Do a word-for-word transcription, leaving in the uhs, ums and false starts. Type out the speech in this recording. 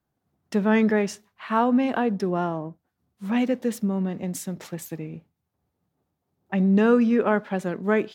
Divine Grace, how may I dwell right at this moment in simplicity? I know you are present right